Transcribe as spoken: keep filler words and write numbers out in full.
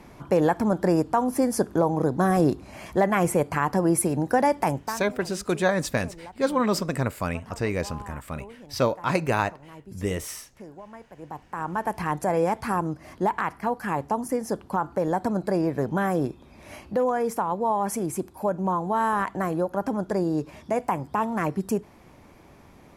เป็นรัฐมนตรีต้องสิ้นสุดลงหรือไม่และนายเศรษฐาทวีสินก็ได้แต่งตั้ง San Francisco Giants fans. You guys want to know something kind of funny? I'll tell you guys something kind of funny. So I got this. ถือว่าไม่ปฏิบัติตามมาตรฐานจริยธรรมและอาจเข้าข่ายต้องสิ้นสุดความเป็นรัฐมนตรีหรือไม่โดยสวสี่สิบคนมองว่านายกรัฐมนตรีได้แต่งตั้งนายพิชิต